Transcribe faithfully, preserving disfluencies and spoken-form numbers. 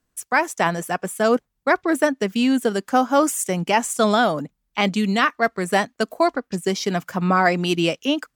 expressed on this episode represent the views of the co-hosts and guests alone and do not represent the corporate position of Kamari Media, Incorporated